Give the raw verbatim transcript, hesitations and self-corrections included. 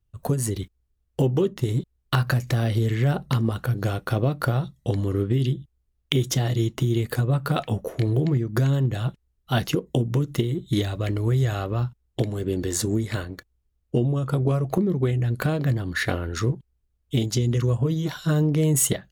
akozire. Obote akataahirira amaka ga Kabaka omu Rubiri, ekyareetiire Kabaka okuhunga omu Uganda, atyo Obote yaaba niwe yaaba omwebembezi w'ihanga. Omu mwaka gwa rukumi rwenda nkaaga na mushanju, engenderwaho y'ihanga ensya